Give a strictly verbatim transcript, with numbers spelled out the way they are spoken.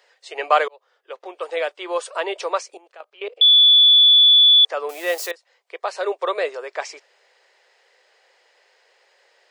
Sin embargo, los puntos negativos han hecho más hincapié en estadounidenses que pasan un promedio de casi